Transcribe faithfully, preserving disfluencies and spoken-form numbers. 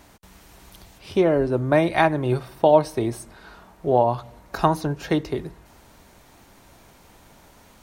Here the main enemy forces were concentrated.